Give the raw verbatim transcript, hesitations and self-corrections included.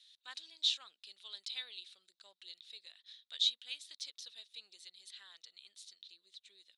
Madeline shrunk involuntarily from the goblin figure, but she placed the tips of her fingers in his hand and instantly withdrew them.